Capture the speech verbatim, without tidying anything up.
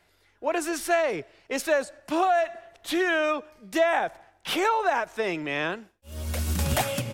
What does it say? It says, put to death. Kill that thing, man.